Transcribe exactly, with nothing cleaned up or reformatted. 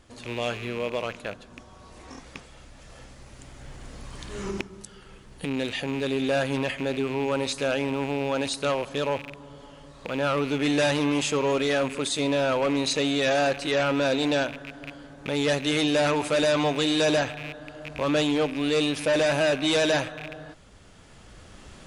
ورحمة الله وبركاته. إن الحمد لله نحمده ونستعينه ونستغفره ونعوذ بالله من شرور أنفسنا ومن سيئات أعمالنا، من يهده الله فلا مضل له ومن يضلل فلا هادي له.